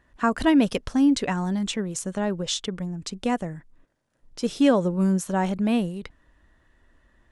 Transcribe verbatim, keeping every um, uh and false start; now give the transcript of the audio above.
How could I make it plain to Alan and Teresa that I wished to bring them together, to heal the wounds that I had made?